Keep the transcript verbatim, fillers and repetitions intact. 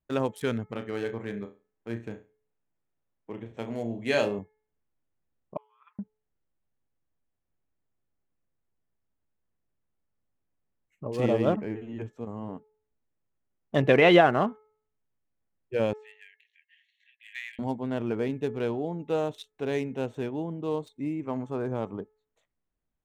las opciones para que vaya corriendo. ¿Viste? Porque está como bugueado. A ver, Sí, a ahí, ver. ahí ya está. En teoría ya, ¿no? Ya, sí, ya. Vamos a ponerle veinte preguntas, treinta segundos y vamos a dejarle